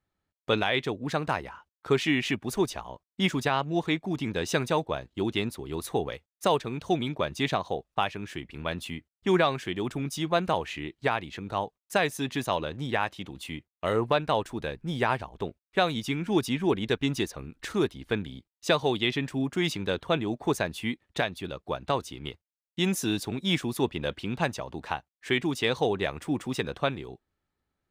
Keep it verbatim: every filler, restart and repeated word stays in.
本来这无伤大雅，可是事不凑巧，艺术家摸黑固定的橡胶管有点左右错位，造成透明管接上后发生水平弯曲，又让水流冲击弯道时压力升高，再次制造了逆压梯度区。而弯道处的逆压扰动，让已经若即若离的边界层彻底分离，向后延伸出锥形的湍流扩散区，占据了管道截面。因此，从艺术作品的评判角度看，水柱前后两处出现的湍流